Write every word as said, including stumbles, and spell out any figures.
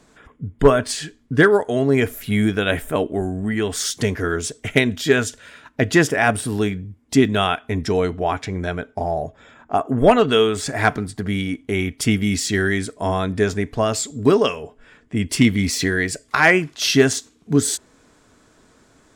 But there were only a few that I felt were real stinkers, and just I just absolutely did not enjoy watching them at all. Uh, one of those happens to be a T V series on Disney Plus, Willow, the T V series. I just was